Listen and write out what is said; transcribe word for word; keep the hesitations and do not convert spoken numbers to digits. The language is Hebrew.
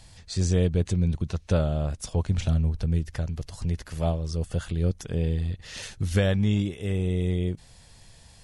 שזה בעצם נקודת הצחוקים שלנו תמיד כאן בתוכנית כבר, זה הופך להיות, ואני